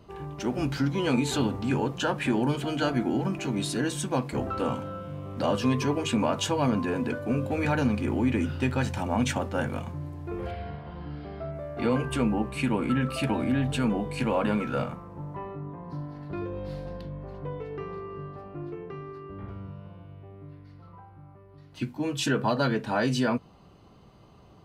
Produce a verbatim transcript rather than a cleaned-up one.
조금 불균형 있어도 니 어차피 오른손잡이고 오른쪽이 셀 수밖에 없다. 나중에 조금씩 맞춰가면 되는데 꼼꼼히 하려는 게 오히려 이때까지 다 망쳐왔다 얘가. 영 점 오 킬로그램, 일 킬로그램, 일 점 오 킬로그램 아량이다. 뒤꿈치를 바닥에 닿이지 않고